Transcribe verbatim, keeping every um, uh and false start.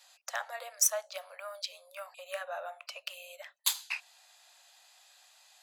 Tamale musajja mulungi nnyo eri abo abamutegeera.